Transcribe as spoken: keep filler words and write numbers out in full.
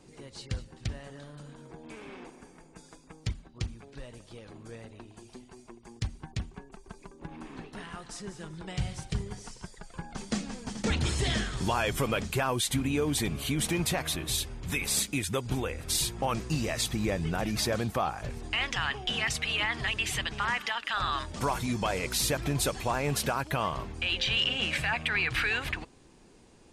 that you're better, well, you better get ready. Bow to the masters. Break it down. Live from the Gow Studios in Houston, Texas, this is The Blitz on E S P N ninety-seven point five. And on E S P N ninety-seven point five dot com. Brought to you by acceptance appliance dot com. A G E factory approved.